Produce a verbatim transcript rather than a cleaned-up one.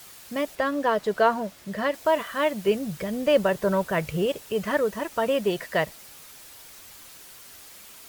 मैं तंग आ चुका हूँ घर पर हर दिन गंदे बर्तनों का ढेर इधर उधर पड़े देखकर।